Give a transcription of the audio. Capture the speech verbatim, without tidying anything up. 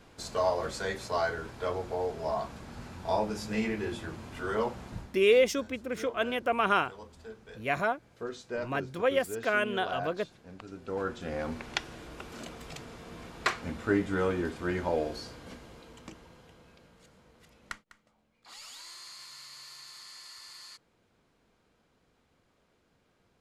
Install our safe slider double bolt lock. All that's needed is your drill. तेषु पितृषु अन्यतमः यः मद्वयस्कान् अवगत into the door jamb and pre-drill your three holes.